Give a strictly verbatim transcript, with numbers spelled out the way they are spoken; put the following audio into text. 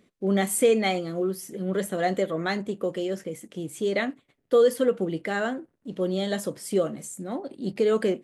una cena en un, en un restaurante romántico que ellos quisieran, todo eso lo publicaban y ponían las opciones, ¿no? Y creo que